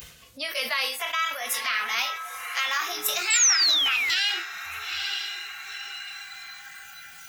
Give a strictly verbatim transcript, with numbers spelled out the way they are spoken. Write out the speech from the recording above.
Như cái giày sandal vừa chị bảo đấy, và nó hình chữ H và hình bảng ngang.